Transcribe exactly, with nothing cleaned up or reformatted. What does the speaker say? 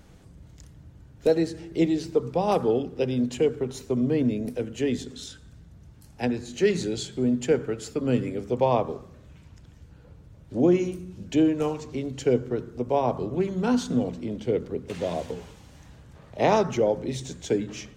That is, it is the Bible that interprets the meaning of Jesus, and it's Jesus who interprets the meaning of the Bible. We do not interpret the Bible. We must not interpret the Bible. Our job is to teach